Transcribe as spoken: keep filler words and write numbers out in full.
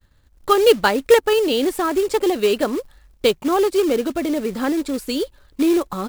కొన్ని బైక్లపై నేను సాధించగల వేగం, టెక్నాలజీ మెరుగుపడిన విధానం చూసి నేను